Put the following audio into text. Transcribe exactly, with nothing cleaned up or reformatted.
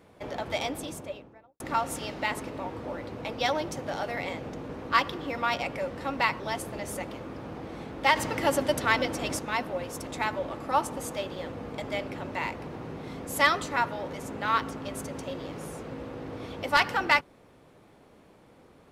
of the N C State Reynolds Coliseum basketball court and yelling to the other end, I can hear my echo come back less than a second. That's because of the time it takes my voice to travel across the stadium and then come back. Sound travel is not instantaneous. If I come back